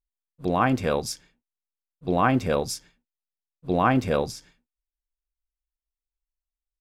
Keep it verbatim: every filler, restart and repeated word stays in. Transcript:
Blind Hills, Blind Hills, Blind Hills.